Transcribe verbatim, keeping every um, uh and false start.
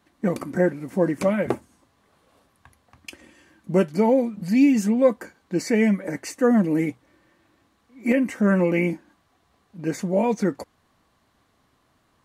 you know, compared to the forty-five. But though these look the same externally, internally, this Walther